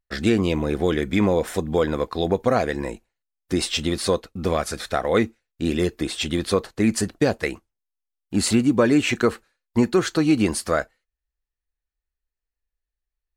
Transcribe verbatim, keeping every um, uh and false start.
Рождение моего любимого футбольного клуба правильный. тысяча девятьсот двадцать второй или тысяча девятьсот тридцать пятый. И среди болельщиков не то что единство.